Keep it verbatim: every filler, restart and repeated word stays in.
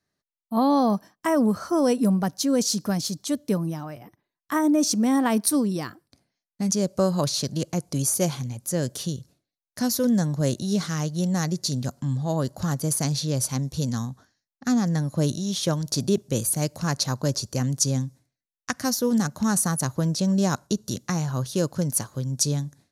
哦，要有好的用目睭的习惯是最重要的啊！安尼是要怎来注意啊？咱这个保护视力要对细汉来做起。告诉两岁以下的囡仔，你尽量唔好去看这三 C 的产品哦。啊，若两岁以上，一日袂使看超过一点钟。啊，告诉若看三十分钟了，一定爱互休困十分钟。